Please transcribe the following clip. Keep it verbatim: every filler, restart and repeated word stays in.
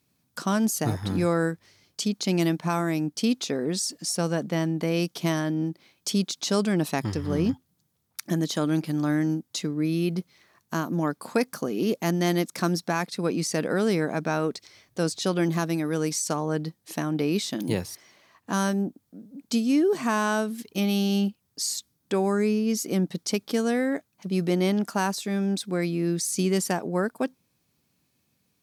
concept. Mm-hmm. You're teaching and empowering teachers so that then they can teach children effectively, mm-hmm. and the children can learn to read uh, more quickly. And then it comes back to what you said earlier about those children having a really solid foundation. Yes. Um, do you have any stories in particular? Have you been in classrooms where you see this at work? What